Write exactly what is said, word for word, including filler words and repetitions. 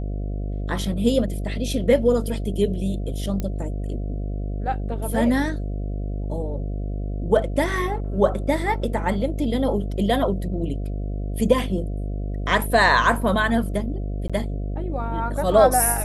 عشان هي ما تفتحليش الباب ولا تروح تجيب لي الشنطه بتاعت ابني. لا ده غباء. فانا اه وقتها وقتها اتعلمت اللي انا قلت اللي انا قلته لك في داهيه. عارفه عارفه معنى في داهيه في داهيه ايوه جت خلاص. على